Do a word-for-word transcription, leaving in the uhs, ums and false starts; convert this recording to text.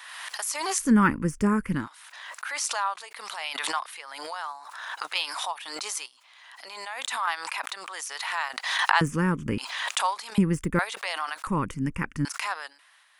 As soon as the night was dark enough, Chris loudly complained of not feeling well, of being hot and dizzy, and in no time Captain Blizzard had, as loudly, told him he was to go to bed on a cot in the captain's cabin.